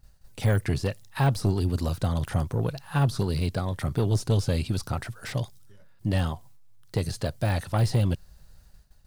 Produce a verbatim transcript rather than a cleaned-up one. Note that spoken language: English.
characters that absolutely would love Donald Trump or would absolutely hate Donald Trump, it will still say he was controversial. Yeah. Now, take a step back. If I say I'm a